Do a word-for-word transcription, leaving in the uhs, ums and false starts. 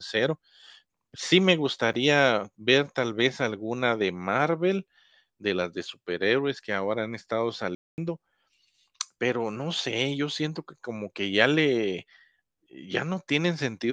cero. Sí me gustaría ver tal vez alguna de Marvel, de las de superhéroes que ahora han estado saliendo, pero no sé, yo siento que como que ya le, ya no tienen sentido